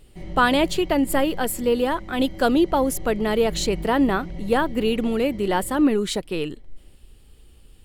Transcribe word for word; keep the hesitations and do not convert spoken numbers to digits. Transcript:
पाण्याची टंचाई असलेल्या आणि कमी पाऊस पडणाऱ्या क्षेत्रांना या ग्रीडमुळे दिलासा मिळू शकेल.